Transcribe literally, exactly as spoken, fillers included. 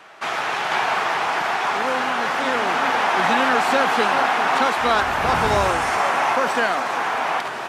Rolling on the field is an interception. Touchback, Buffalo. First down.